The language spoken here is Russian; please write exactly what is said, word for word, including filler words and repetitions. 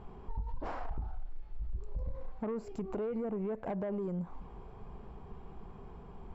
русский трейлер век адалин